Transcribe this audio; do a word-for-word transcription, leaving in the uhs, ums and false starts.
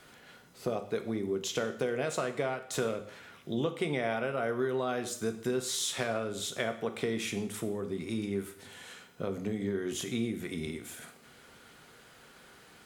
thought that we would start there. And as I got to looking at it, I realized that this has application for the eve of New Year's Eve Eve.